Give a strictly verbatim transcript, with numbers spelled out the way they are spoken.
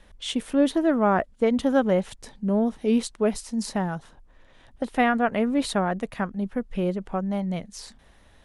She flew to the right, then to the left, north, east, west, and south, but found on every side the company prepared upon their nets.